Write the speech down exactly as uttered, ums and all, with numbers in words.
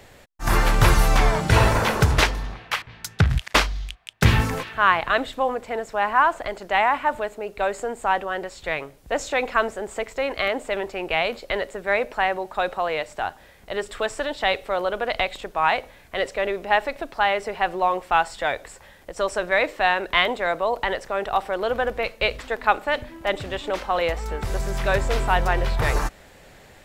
Hi, I'm Siobhan with Tennis Warehouse, and today I have with me Gosen Sidewinder string. This string comes in sixteen and seventeen gauge, and it's a very playable copolyester. It is twisted in shape for a little bit of extra bite, and it's going to be perfect for players who have long, fast strokes. It's also very firm and durable, and it's going to offer a little bit of extra comfort than traditional polyesters. This is Gosen Sidewinder string.